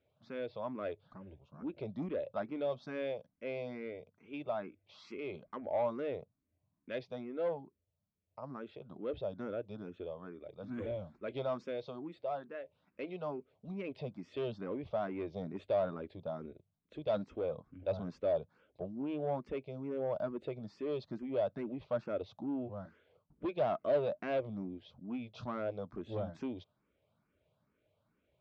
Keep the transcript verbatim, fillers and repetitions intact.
I'm saying? So I'm like, we can do that. Like, you know what I'm saying? And he like, shit, I'm all in. Next thing you know, I'm like, shit, the website done. I did that shit already. Like, let's go down. Like, you know what I'm saying? So we started that. And, you know, we ain't take it seriously. We five years in. It started like two thousand, twenty twelve. Mm-hmm. That's when it started. But we won't take it. We didn't want ever taking it serious because we, I think we fresh out of school. Right. We got other avenues we trying to pursue, right. too.